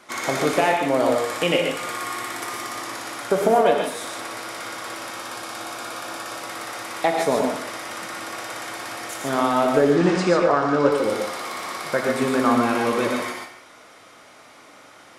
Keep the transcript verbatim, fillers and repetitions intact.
comes with vacuum oil in it. Performance. Excellent. Uh, the units here are millitorr. If I can zoom in on that a little bit.